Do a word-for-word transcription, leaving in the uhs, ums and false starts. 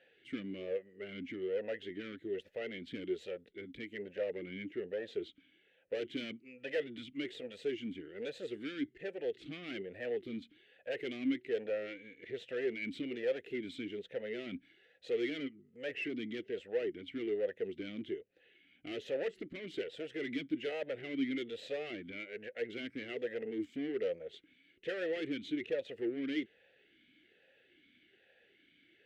interim uh, manager, uh, Mike Zagaric, who was the finance head, is uh, taking the job on an interim basis. But uh, they got to just make some decisions here. And this is a very pivotal time in Hamilton's economic and uh, history and, and so many other key decisions coming on. So they got to make sure they get this right. That's really what it comes down to. Uh, so what's the process? Who's going to get the job, and how are they going to decide uh, exactly how they're going to move forward on this? Terry Whitehead, City Councilor for Ward eight.